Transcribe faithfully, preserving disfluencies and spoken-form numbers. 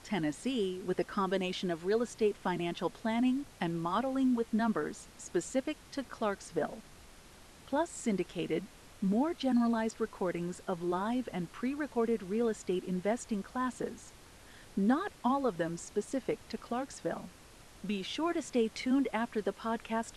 Tennessee, with a combination of real estate financial planning and modeling with numbers specific to Clarksville, plus syndicated more generalized recordings of live and pre-recorded real estate investing classes, not all of them specific to Clarksville. Be sure to stay tuned after the podcast